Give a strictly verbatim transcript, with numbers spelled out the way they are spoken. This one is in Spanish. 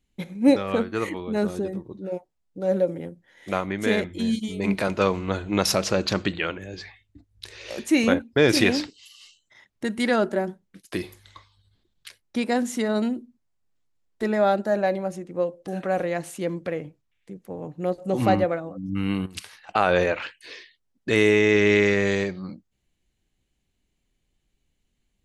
No, yo tampoco, No no, yo sé, tampoco. no, no es lo mío. No, a mí me, Che, me, me y encanta una, una salsa de champiñones, así. Bueno, sí, me decías. sí, te tiro otra. Sí. ¿Qué canción te levanta el ánimo así, tipo, pum para arriba siempre? Tipo, no, no Mm, falla para vos. mm, a ver. eh,